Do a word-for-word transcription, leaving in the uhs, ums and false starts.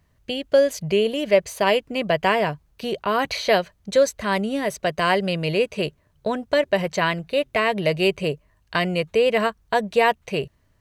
Peoples daily website ने बताया कि आठ शव जो स्थानीय अस्पताल में मिले थे, उन पर पहचान के टैग लगे थे, अन्य तेरह अज्ञात थे।